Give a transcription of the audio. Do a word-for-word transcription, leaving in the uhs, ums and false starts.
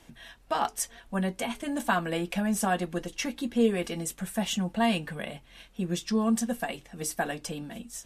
But when a death in the family coincided with a tricky period in his professional playing career, he was drawn to the faith of his fellow teammates.